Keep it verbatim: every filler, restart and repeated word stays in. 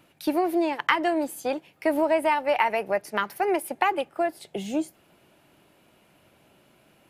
qui vont venir à domicile, que vous réservez avec votre smartphone, mais ce n'est pas des coachs juste